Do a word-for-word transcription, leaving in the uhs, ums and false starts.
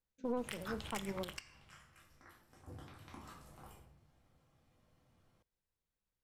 漱口水就差不多了。